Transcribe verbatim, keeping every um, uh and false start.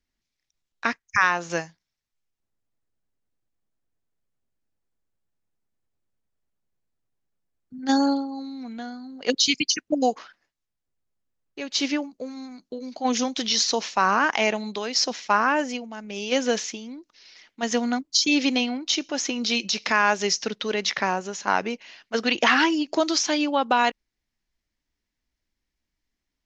A casa. Não, não. Eu tive, tipo, eu tive um, um, um conjunto de sofá, eram dois sofás e uma mesa, assim, mas eu não tive nenhum tipo, assim, de, de casa, estrutura de casa, sabe? Mas, guri, ai, e quando saiu a Barbie?